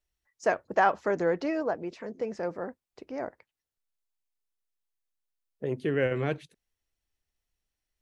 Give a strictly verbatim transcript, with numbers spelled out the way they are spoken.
So without further ado, let me turn things over to Georg. Thank you very much.